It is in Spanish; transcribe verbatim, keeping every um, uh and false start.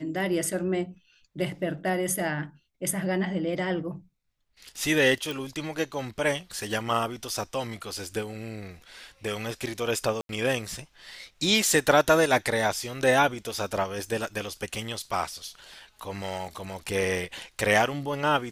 y hacerme despertar esa, esas ganas de leer algo. Sí, de hecho, el último que compré se llama Hábitos Atómicos, es de un, de un escritor estadounidense y se trata de la creación de hábitos a través de, la- de los pequeños pasos, como, como que crear un buen hábito